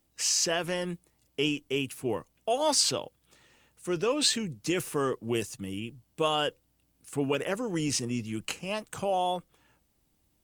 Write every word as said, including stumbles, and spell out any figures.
seven eight eight four. Also, for those who differ with me, but for whatever reason, either you can't call